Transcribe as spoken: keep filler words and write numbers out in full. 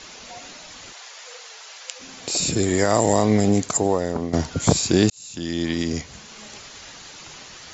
сериал анна николаевна все серии